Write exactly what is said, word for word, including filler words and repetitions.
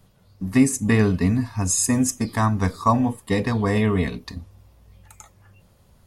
This building has since become the home of Getaway Realty.